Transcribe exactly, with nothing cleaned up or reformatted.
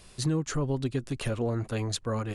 It's no trouble to get the kettle and things brought in.